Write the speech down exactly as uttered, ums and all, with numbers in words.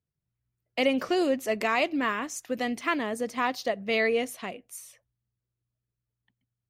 It includes a guide mast with antennas attached at various heights.